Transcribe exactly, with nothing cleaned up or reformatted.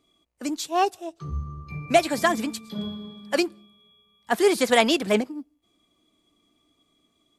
Vincente. Magical songs, Vincente. Vin- a flute is just what I need to play.